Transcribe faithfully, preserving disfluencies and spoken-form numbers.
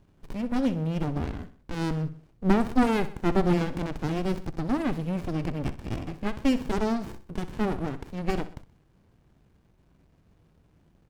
you really need a lawyer. Um, most lawyers probably aren't going to tell you this, but the lawyers are usually going to get paid. If your case settles, that's how it works. You get a